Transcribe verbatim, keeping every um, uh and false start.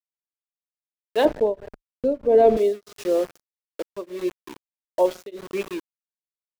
Therefore, Good Brother means just a community of Saint Brigid.